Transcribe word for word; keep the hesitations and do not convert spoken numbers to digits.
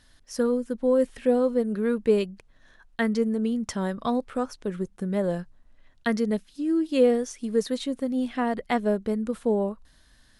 So the boy throve and grew big, and in the meantime all prospered with the miller, and in a few years he was richer than he had ever been before.